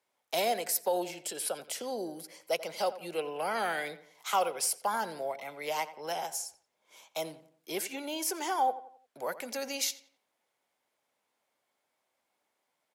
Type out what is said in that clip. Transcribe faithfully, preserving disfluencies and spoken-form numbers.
and expose you to some tools that can help you to learn how to respond more and react less. And if you need some help working through these